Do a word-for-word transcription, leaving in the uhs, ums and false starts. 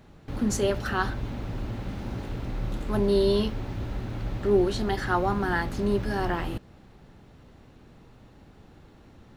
คุณเซฟคะวันนี้รู้ใช่ไหมคะว่ามาที่นี่เพื่ออะไร